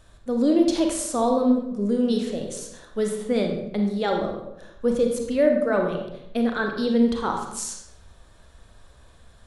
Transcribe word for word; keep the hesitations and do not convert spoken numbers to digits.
The lunatic's solemn, gloomy face was thin and yellow, with its beard growing in uneven tufts.